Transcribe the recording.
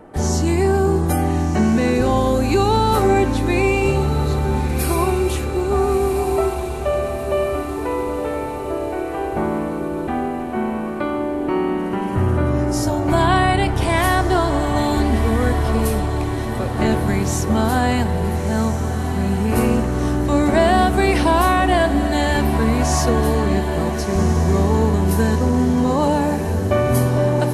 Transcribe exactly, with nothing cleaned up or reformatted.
Smile and help create for every heart and every soul. If all to grow a little more.